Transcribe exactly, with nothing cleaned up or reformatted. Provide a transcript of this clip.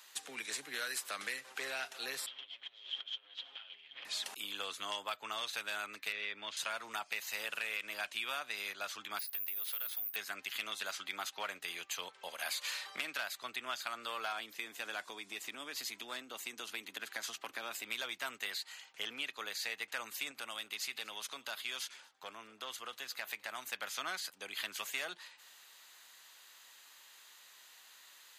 públiques i privades també per a les... Y los no vacunados tendrán que mostrar una P C R negativa de las últimas setenta y dos horas o un test de antígenos de las últimas cuarenta y ocho horas. Mientras, continúa escalando la incidencia de la COVID diecinueve, se sitúa en doscientos veintitrés casos por cada cien mil habitantes. El miércoles se detectaron ciento noventa y siete nuevos contagios, con un, dos brotes que afectan a once personas de origen social.